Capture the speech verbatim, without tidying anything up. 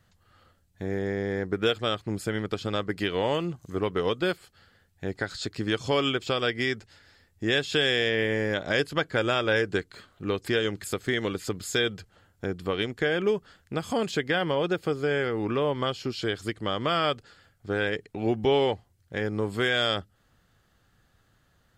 בדרך כלל אנחנו מסיימים את השנה בגירעון ולא בעודף, כך שכביכול אפשר להגיד, יש האצבע קלה על ההדק להוציא היום כספים או לסבסד דברים כאלו. נכון שגם העודף הזה הוא לא משהו שיחזיק מעמד, ורובו נובע